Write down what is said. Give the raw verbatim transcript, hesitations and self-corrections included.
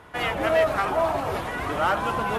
এখানে রাত মতো